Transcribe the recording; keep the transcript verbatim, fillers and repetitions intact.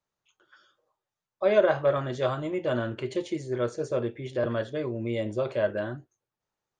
آیا رهبران جهانی می‌دانند که چه چیزی را سه سال پیش در مجمع عمومی امضا کرده‌اند؟